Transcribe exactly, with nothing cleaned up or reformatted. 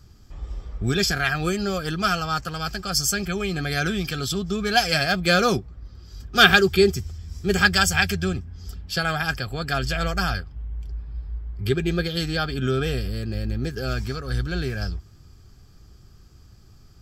wiilasha raaxan weyno ilmaha labaatan labaatan ka sanka weyna magaalooyinka la soo duubay la yahay abgaalow ma xal u keentid mid xaggaas xaq ka dooni shalay waxa arkaa kuwa gaal jecel oo dhahayo gabadhii magaceedu yaaba iloobay mid gabar oo hebla la yiraahdo